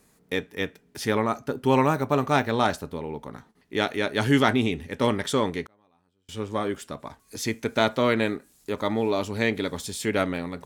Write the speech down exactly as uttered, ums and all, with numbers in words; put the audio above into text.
Et, et, siellä on, tuolla on aika paljon kaikenlaista tuolla ulkona. Ja, ja, ja hyvä niin, että onneksi onkin. Se olisi vain yksi tapa. Sitten tämä toinen, joka mulla osui henkilökohtaisesti sydämeen, on